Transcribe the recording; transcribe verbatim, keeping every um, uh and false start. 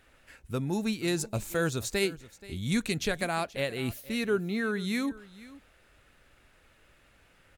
The movie is Affairs of State. You can check it out at a theater near you.